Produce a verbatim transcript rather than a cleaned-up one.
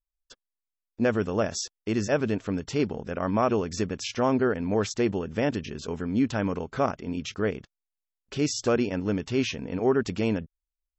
Nevertheless, it is evident from the table that our model exhibits stronger and more stable advantages over multimodal C O T in each grade. Case study and limitation. In order to gain a